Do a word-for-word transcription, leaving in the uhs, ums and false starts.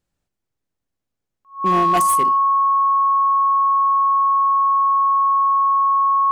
ممثل.